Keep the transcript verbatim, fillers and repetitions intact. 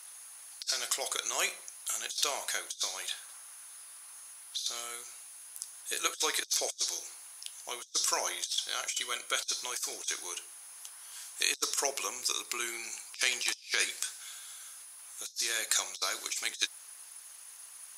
ten o'clock at night and it's dark outside. So it looks like it's possible. I was surprised. It actually went better than I thought it would. It is a problem that the balloon changes shape as the air comes out, which makes it